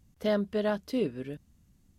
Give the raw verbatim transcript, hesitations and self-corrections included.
temperatur